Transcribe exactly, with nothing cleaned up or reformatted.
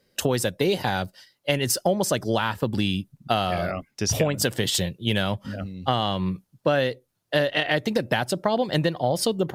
toys that they have, and it's almost like laughably uh, yeah, points efficient, you know. Yeah. Um, but I, I think that that's a problem, and then also the